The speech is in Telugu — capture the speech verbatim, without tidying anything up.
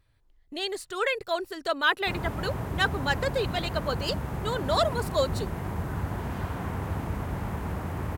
నేను స్టూడెంట్ కౌన్సిల్తో మాట్లాడేటప్పుడు నాకు మద్దతు ఇవ్వలేకపోతే నువ్వు నోరు మూసుకోవచ్చు.